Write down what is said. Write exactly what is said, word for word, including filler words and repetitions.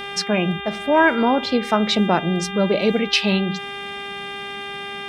screen. The four multi-function buttons will be able to change